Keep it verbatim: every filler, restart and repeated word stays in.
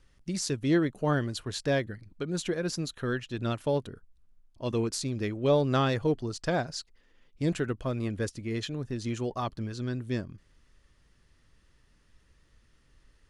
These severe requirements were staggering, but Mister Edison's courage did not falter. Although it seemed a well-nigh hopeless task, he entered upon the investigation with his usual optimism and vim.